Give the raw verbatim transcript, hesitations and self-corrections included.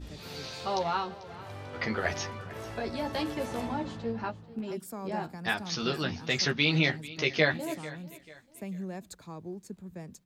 Oh wow. Congrats. But yeah, thank you so much to have me. Yeah. Absolutely. Thanks for being here. Take care. Yeah. Saying he left Kabul to prevent